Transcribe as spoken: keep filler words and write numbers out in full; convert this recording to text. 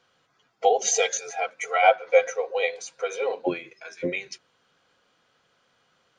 Both sexes have drab ventral wings, presumably as a means.